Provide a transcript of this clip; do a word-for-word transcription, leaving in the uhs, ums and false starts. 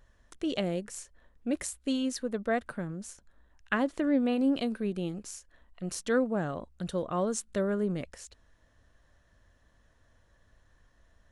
The eggs, mix these with the breadcrumbs, add the remaining ingredients, and stir well until all is thoroughly mixed.